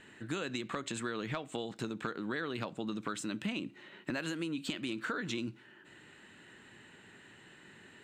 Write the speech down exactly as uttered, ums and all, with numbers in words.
good, the approach is rarely helpful to the per rarely helpful to the person in pain. And that doesn't mean you can't be encouraging,